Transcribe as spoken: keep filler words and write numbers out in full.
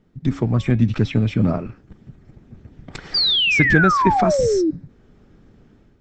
de formation et d'éducation nationale. Cette jeunesse fait face